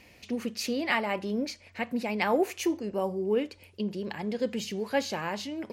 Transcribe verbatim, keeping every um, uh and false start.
Stufe zehn allerdings hat mich ein Aufzug überholt, in dem andere Besucher saßen